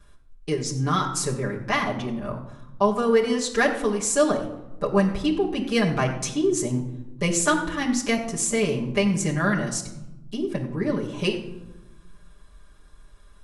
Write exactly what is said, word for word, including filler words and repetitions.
is not so very bad, you know, although it is dreadfully silly. But when people begin by teasing, they sometimes get to saying things in earnest, even really hate